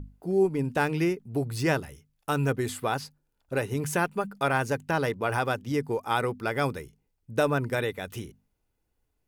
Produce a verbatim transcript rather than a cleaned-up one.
कुओमिन्ताङले वुक्जियालाई अन्धविश्वास र हिंसात्मक अराजकतालाई बढावा दिएको आरोप लगाउँदै दमन गरेका थिए।